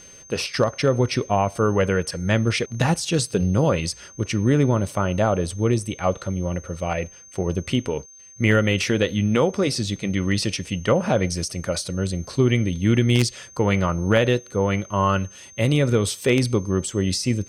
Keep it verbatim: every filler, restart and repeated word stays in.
the structure of what you offer, whether it's a membership, that's just the noise. What you really want to find out is what is the outcome you want to provide for the people. Mira made sure that you know places you can do research if you don't have existing customers, including the Udemy's, going on Reddit, going on any of those Facebook groups where you see the